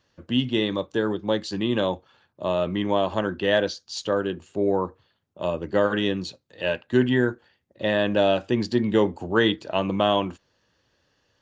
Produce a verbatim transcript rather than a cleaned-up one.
B game up there with Mike Zunino. Uh, meanwhile, Hunter Gaddis started for uh, the Guardians at Goodyear, and uh, things didn't go great on the mound